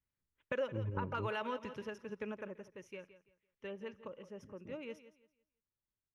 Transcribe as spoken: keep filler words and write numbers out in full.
Perdón, apagó Ujú. la moto y tú sabes que eso tiene una tarjeta especial. Entonces él co- se escondió y es-